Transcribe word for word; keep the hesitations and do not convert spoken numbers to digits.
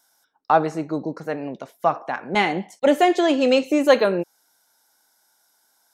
Obviously Google, because I didn't know what the fuck that meant. But essentially he makes these like a